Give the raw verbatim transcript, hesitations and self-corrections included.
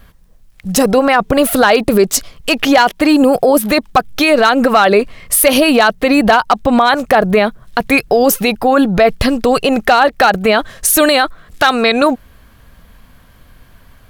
ਜਦੋਂ ਮੈਂ ਆਪਣੀ ਫ਼ਲਾਈਟ ਵਿੱਚ ਇੱਕ ਯਾਤਰੀ ਨੂੰ ਉਸ ਦੇ ਪੱਕੇ ਰੰਗ ਵਾਲੇ ਸਹਿ ਯਾਤਰੀ ਦਾ ਅਪਮਾਨ ਕਰਦਿਆਂ ਅਤੇ ਉਸ ਦੇ ਕੋਲ ਬੈਠਣ ਤੋਂ ਇਨਕਾਰ ਕਰਦਿਆਂ ਸੁਣਿਆ ਤਾਂ ਮੈਨੂੰ